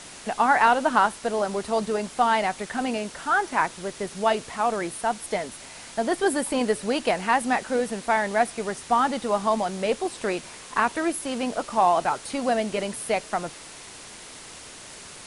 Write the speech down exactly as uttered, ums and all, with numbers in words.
are out of the hospital and we're told doing fine after coming in contact with this white powdery substance. Now, this was the scene this weekend. Hazmat crews and fire and rescue responded to a home on Maple Street after receiving a call about two women getting sick from a